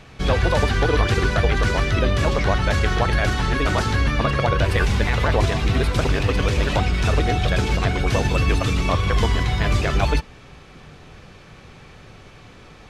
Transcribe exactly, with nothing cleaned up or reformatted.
So we'll talk over those options that will answer one. Because no such rock that if the rocket has anything unless unless it's applied by the data then add a fractal rocket. We do this special pin, place it with a major punch. Now the plate pin just added some iron weight well, so let's do something of their pin and yeah, now place